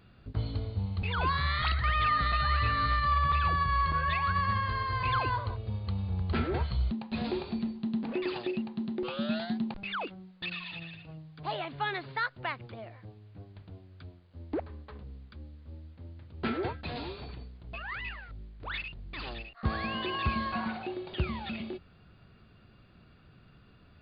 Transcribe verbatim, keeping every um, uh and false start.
Hey, I found a sock back there.